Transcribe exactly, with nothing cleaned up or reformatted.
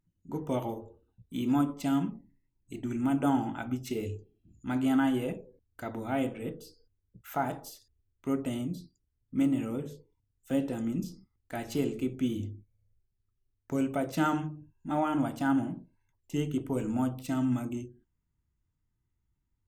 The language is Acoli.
gupoko i moc cam i dul madongo abicel ma gin aye carbohydrates, fats, proteins, minerals, vitamins kacel ki pii. Pol pa cam ma wan wacamo tye ki pol moc cam magi.